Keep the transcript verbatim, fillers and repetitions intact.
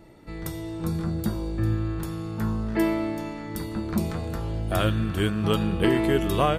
And in the naked light